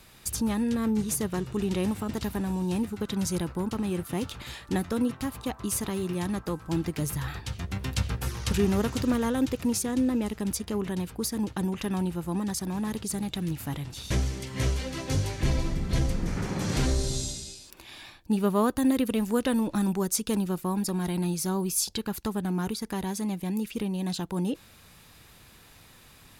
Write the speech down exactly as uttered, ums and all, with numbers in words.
Tinianina miisa valopolo indray no fantatra fa namony ihany vokatra ny zera-bomba mahery vaika nataony tafika israeliana atao bande de Gaza. Bruno Rakotomalala no teknisianina miaraka amintsika olona nefa kosa no anolotra anao ny vaovao manasanao anaraka izany hatramin'ny farany. Ny vaovao Antananarivo renivohitra no anomboantsika ny vaovao amin'izao maraina izao. Isitraka fitaovana maro isan-karazany avy amin'ny firenena Japonais.